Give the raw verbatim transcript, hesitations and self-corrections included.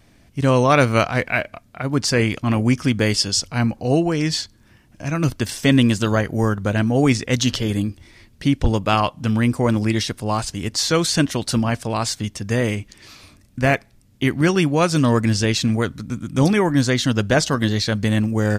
You know, a lot of, uh, I, I I would say on a weekly basis, I'm always, I don't know if defending is the right word, but I'm always educating people about the Marine Corps and the leadership philosophy. It's so central to my philosophy today that it really was an organization where, the only organization or the best organization I've been in where